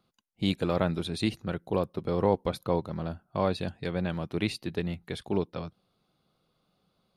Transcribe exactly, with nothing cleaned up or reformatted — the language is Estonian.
Hiigelarenduse sihtmärk ulatub Euroopast kaugemale, Aasia ja Venemaa turistideni, kes kulutavad.